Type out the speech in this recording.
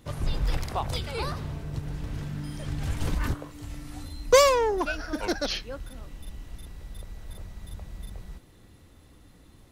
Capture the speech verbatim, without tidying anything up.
Fuck. Woo!